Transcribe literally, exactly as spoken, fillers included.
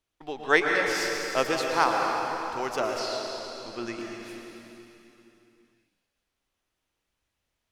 greatness of his power towards us who believe.